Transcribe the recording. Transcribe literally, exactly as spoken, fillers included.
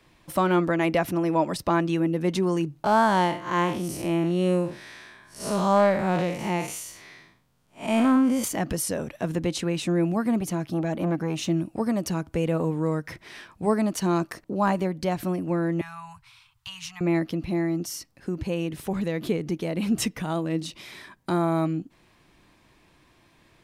phone number, and I definitely won't respond to you individually. But I am you. X. And on this episode of The Bitchuation Room, we're going to be talking about immigration. We're going to talk Beto O'Rourke. We're going to talk why there definitely were no Asian American parents who paid for their kid to get into college. Um,